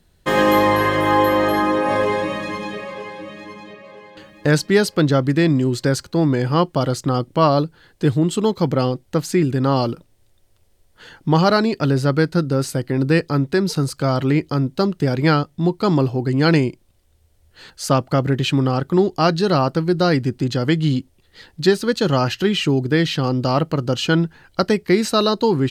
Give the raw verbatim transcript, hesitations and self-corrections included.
S B S Punjabi ਦੇ news desk ਤੋਂ ਮੈਂ ਹਾਂ ਪਾਰਸ ਨਾਗਪਾਲ ਤੇ ਹੁਣ ਸੁਣੋ ਖਬਰਾਂ ਤਫਸੀਲ ਦੇ ਨਾਲ। ਮਹਾਰਾਣੀ ਐਲਿਜ਼ਾਬੈਥ ਦ ਸੈਕਿੰਡ ਦੇ ਅੰਤਿਮ ਸੰਸਕਾਰ ਲਈ ਅੰਤਮ ਤਿਆਰੀਆਂ ਮੁਕੰਮਲ ਹੋ ਗਈਆਂ ਨੇ। ਸਾਬਕਾ ਬ੍ਰਿਟਿਸ਼ ਮੋਨਾਰਕ ਨੂੰ ਅੱਜ ਰਾਤ ਵਿਦਾਈ ਦਿੱਤੀ ਜਾਵੇਗੀ, ਜਿਸ ਵਿੱਚ ਰਾਸ਼ਟਰੀ ਸ਼ੋਕ ਦੇ ਸ਼ਾਨਦਾਰ ਪ੍ਰਦਰਸ਼ਨ ਅਤੇ ਕਈ ਸਾਲਾਂ ਤੋਂ